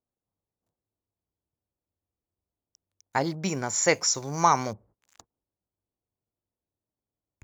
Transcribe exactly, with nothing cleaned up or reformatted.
альбина секс в маму